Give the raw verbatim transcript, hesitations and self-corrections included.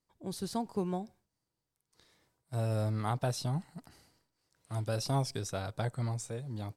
On se sent comment ? euh, Impatient. Impatient parce que ça n'a pas commencé. Bien,